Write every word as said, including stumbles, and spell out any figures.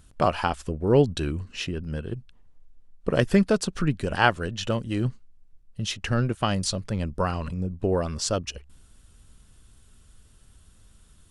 About half the world do, she admitted. But I think that's a pretty good average, don't you? And she turned to find something in Browning that bore on the subject.